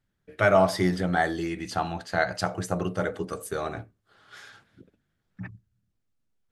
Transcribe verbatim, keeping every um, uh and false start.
Però sì, il Gemelli, diciamo, c'ha c'ha questa brutta reputazione.